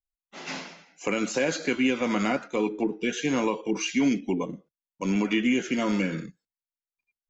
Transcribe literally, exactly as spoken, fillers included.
Francesc havia demanat que el portessin a la Porciúncula, on moriria finalment.